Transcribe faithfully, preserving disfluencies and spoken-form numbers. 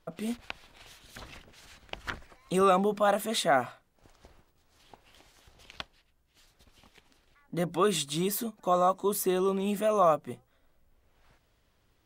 E lambo para fechar. Depois disso, coloco o selo no envelope.